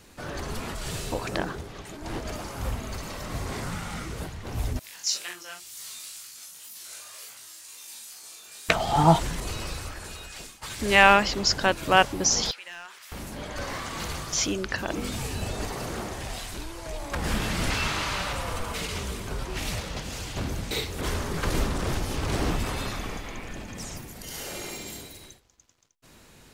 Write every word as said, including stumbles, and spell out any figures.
Hoch da. Zu langsam. Oh. Ja, ich muss gerade warten, bis ich wieder ziehen kann.